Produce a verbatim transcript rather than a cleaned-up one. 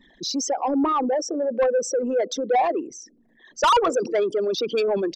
She said, oh, Mom, that's the little boy that said he had two daddies. So I wasn't thinking when she came home and